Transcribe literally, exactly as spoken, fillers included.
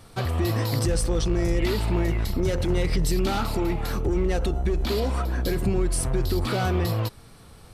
Где сложные рифмы, нет, у меня их иди нахуй. У меня тут петух, рифмует с петухами.